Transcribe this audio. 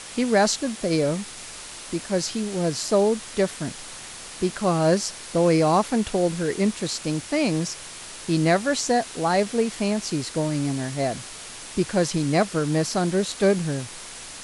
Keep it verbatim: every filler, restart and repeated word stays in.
He arrested Theo because he was so different, because, though he often told her interesting things, he never set lively fancies going in her head, because he never misunderstood her.